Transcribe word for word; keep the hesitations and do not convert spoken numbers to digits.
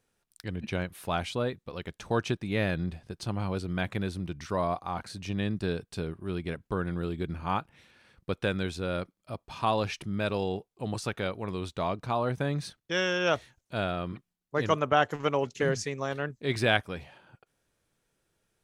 and a giant flashlight, but like a torch at the end that somehow has a mechanism to draw oxygen in to, to really get it burning really good and hot. But then there's a, a polished metal, almost like a one of those dog collar things. Yeah, yeah, yeah. Um, like and, on the back of an old kerosene lantern. Exactly.